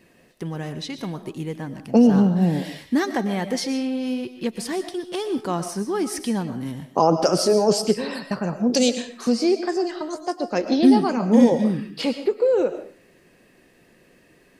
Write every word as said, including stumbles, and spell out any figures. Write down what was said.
てもらえるしと思って入れたんだけどさ、うんうん、なんかね私やっぱ最近演歌すごい好きなのね。私も好きだから本当に藤井風にハマったとか言いながらも、うんうんうんうん、結局